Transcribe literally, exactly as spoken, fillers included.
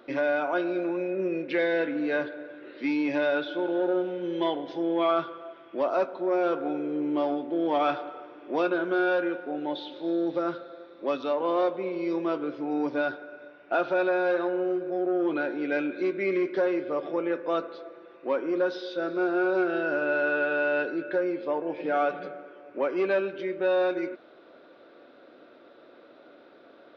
فيها عين جارية فيها سرر مرفوعة وأكواب موضوعة ونمارق مصفوفة وزرابي مبثوثة أفلا ينظرون إلى الإبل كيف خلقت وإلى السماء كيف رفعت وإلى الجبال